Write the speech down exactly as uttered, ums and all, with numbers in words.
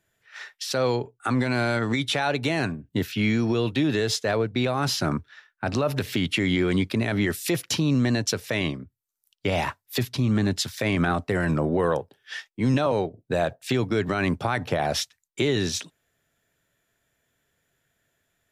So I'm going to reach out again. If you will do this, that would be awesome. I'd love to feature you, and you can have your fifteen minutes of fame. Yeah, fifteen minutes of fame out there in the world. You know that Feel Good Running podcast is